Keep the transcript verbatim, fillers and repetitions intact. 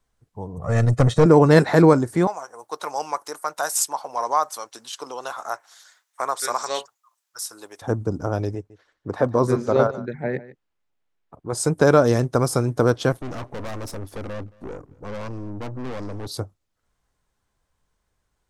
يعني انت مش لاقي الاغنيه الحلوه اللي فيهم، يعني من كتر ما هم كتير فانت عايز تسمعهم ورا بعض، فما بتديش كل اغنيه حقها. فانا بصراحه مش بالضبط. من الناس اللي بتحب الاغاني دي، بتحب قصدي بالضبط الترا. دي حقيقة. بس انت ايه رايك؟ يعني انت مثلا انت بقى شايف مين اقوى بقى مثلا في الراب، مروان بابلو ولا موسى؟